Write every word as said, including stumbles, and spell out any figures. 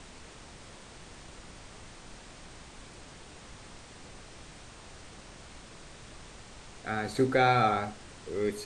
À, Suka à. Ừ,